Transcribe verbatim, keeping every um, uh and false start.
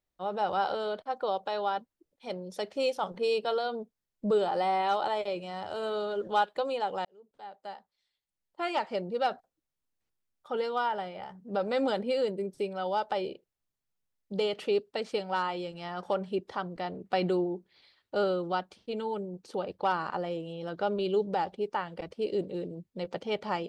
ว่าแบบว่าเออถ้าเกิดว่าไปวัดเห็นสักที่สองที่ก็เริ่มเบื่อแล้วอะไรอย่างเงี้ยเออวัดก็มีหลากหลายรูปแบบแต่ถ้าอยากเห็นที่แบบเขาเรียกว่าอะไรอะแบบไม่เหมือนที่อื่นจริงๆแล้วว่าไปเดย์ทริปไปเชียงรายอย่างเงี้ยคนฮิตทำกันไปดูเออวัดที่นู่นสวยกว่าอะไรอย่างงี้แล้วก็มีรูปแบบที่ต่างกับที่อื่นๆในประเทศไทย